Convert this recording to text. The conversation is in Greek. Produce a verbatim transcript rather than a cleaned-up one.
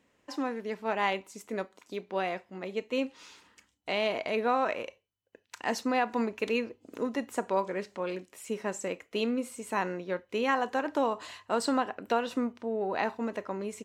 τη διαφορά έτσι στην οπτική που έχουμε, γιατί ε, εγώ ε, ας πούμε από μικρή ούτε τις απόκριες πολύ τις είχα σε εκτίμηση σαν γιορτή, αλλά τώρα, το, όσο, τώρα πούμε, που έχω μετακομίσει